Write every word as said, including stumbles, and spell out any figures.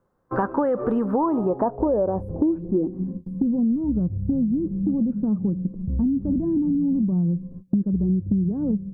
Какое приволье, какое роскошье! Всего много, все есть, чего душа хочет. А никогда она не улыбалась, никогда не смеялась.